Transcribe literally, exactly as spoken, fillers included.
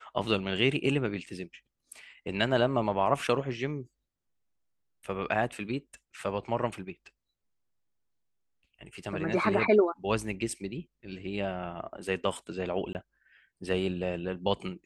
افضل من غيري اللي ما بيلتزمش. ان انا لما ما بعرفش اروح الجيم فببقى قاعد في البيت فبتمرن في البيت. يعني في طب ما دي تمرينات اللي حاجة هي حلوة. بوزن الجسم دي اللي هي زي الضغط، زي العقله، زي ال- ال- البطن.